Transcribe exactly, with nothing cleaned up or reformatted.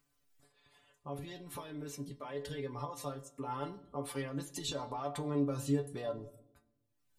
Auf jeden Fall müssen die Beiträge im Haushaltsplan auf realistische Erwartungen basiert werden.